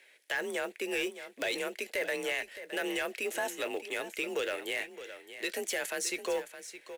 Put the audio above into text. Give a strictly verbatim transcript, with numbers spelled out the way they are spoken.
tám nhóm tiếng Ý, bảy nhóm tiếng Tây Ban Nha, năm nhóm tiếng Pháp và một nhóm tiếng Bồ Đào Nha. Đức Thánh Cha Francisco